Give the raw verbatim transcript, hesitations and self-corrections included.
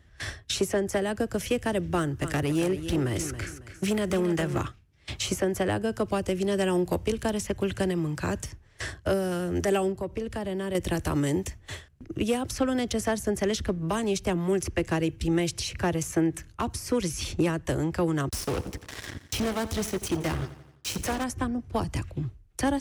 și să înțeleagă că fiecare ban pe care ei îl primesc vine de undeva și să înțeleagă că poate vine de la un copil care se culcă nemâncat, de la un copil care nu are tratament. E absolut necesar să înțelegi că banii ăștia mulți pe care îi primești și care sunt absurzi, iată, încă un absurd, cineva trebuie să ți dea. Și țara asta nu poate acum. Țara